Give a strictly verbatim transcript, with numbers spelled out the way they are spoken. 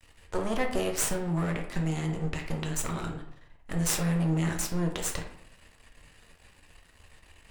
The leader gave some word of command and beckoned us on, and the surrounding mass moved a step